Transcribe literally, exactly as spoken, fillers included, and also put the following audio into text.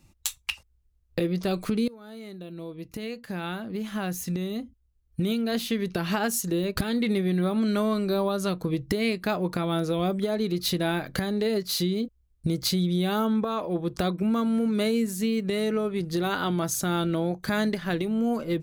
Ebitakuri wayenda nobiteeka bihaasire ningashi bitahaasire kandi nibinuba munonga waaza kubiteeka okabanza wabyarurikira kandi eki nikiyamba obutagumamu maizi reero bigira amasaano kandi harimu